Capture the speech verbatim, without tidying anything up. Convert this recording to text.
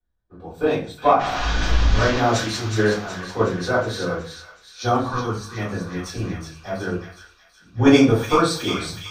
things. But right now, as we sit here and recording this episode, Jean-Claude Stanton and the team, after winning the first game